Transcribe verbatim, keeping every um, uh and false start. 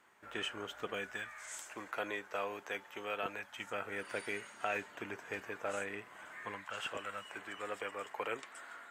যে সমস্ত ভাইদের চুলকানি, দাউদ, একজিমা, রানের জিবা হয়ে থাকে, আইত তুলিত হয়ে থাকে, তারা এই মলমটা সকালে রাতে দুই বেলা ব্যবহার করেন।